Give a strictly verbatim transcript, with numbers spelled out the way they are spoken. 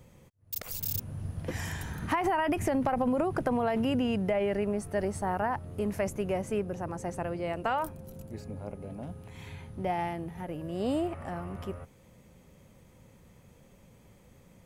Hai Saradix dan para pemburu, ketemu lagi di Diary Misteri Sara Investigasi bersama saya Sarah Wijayanto, Wisnu Hardana. Dan hari ini um, kita